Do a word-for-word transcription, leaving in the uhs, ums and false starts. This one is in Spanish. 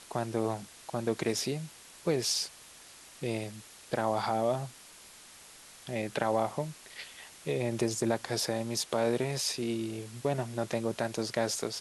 Cuando, cuando crecí, pues eh, trabajaba, eh, trabajo eh, desde la casa de mis padres y bueno, no tengo tantos gastos.